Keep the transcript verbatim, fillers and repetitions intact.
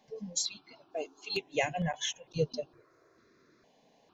Musik bei Philipp Jarnach studierte.